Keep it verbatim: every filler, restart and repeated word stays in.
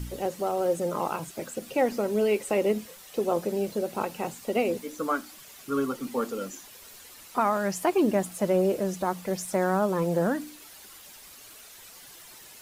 as well as in all aspects of care. So I'm really excited to welcome you to the podcast today. Thanks so much. Really looking forward to this. Our second guest today is Doctor Sarah Langer.